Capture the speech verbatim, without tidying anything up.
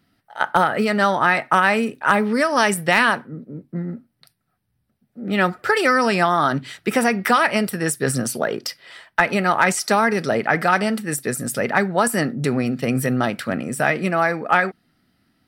uh, you know, I, I, I realized that, you know, pretty early on because I got into this business late. I, you know, I started late. I got into this business late. I wasn't doing things in my twenties. I, you know, I, I,